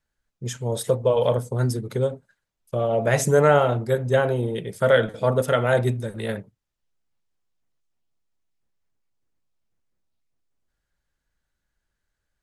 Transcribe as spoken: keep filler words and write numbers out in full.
مش مواصلات بقى وقرف وهنزل وكده. فبحس ان انا بجد يعني فرق الحوار ده فرق معايا جدا يعني.